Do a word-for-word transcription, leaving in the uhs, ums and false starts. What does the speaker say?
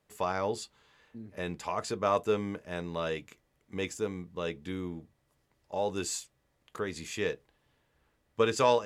files mm. and talks about them and like makes them like do all this crazy shit. But it's all